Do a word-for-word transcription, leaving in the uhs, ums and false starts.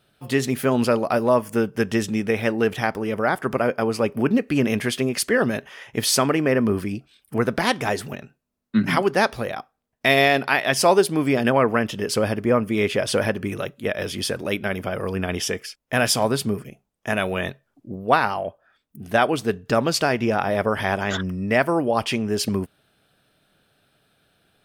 Disney films. I, I love the the Disney, they had lived happily ever after, but I, I was like, wouldn't it be an interesting experiment if somebody made a movie where the bad guys win? Mm-hmm. How would that play out? And I, I saw this movie. I know I rented it, so it had to be on V H S. So it had to be like, yeah, as you said, late ninety-five, early ninety-six. And I saw this movie and I went, wow, that was the dumbest idea I ever had. I am never watching this movie.